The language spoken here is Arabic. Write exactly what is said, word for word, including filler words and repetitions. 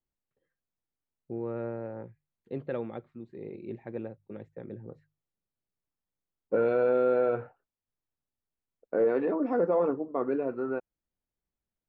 وانت لو معاك فلوس، ايه إيه الحاجة اللي هتكون عايز تعملها مثلا؟ آه يعني أول حاجة طبعا هكون بعملها إن أنا